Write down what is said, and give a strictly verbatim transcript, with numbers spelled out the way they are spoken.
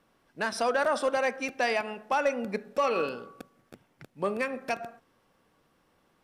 Nah, saudara-saudara kita yang paling getol mengangkat